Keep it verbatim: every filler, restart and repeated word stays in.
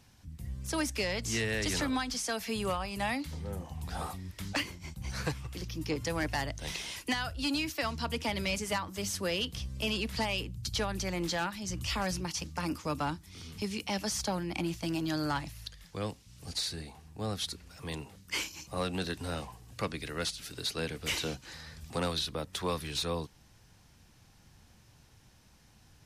It's always good. Yeah, Just to know. remind yourself who you are, you know? No. You're looking good. Don't worry about it. Thank you. Now, your new film, Public Enemies, is out this week. In it, you play John Dillinger. He's a charismatic bank robber. Have you ever stolen anything in your life? Well, let's see. Well, I've st- I mean, I'll admit it now. I'll probably get arrested for this later, but uh, when I was about twelve years old,